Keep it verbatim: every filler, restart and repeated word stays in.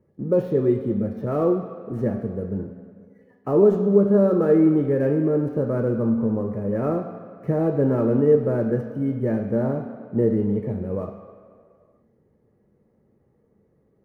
بە شێوەیەکی بەرچاو زیاتر دەبن. ئەوەش بووەتە مای نیگەرانیمان سەبارەت بەم کۆمەڵگایە کە دەناڵێنێ بە دەستی دیاردا نەرێنیەکانەوە.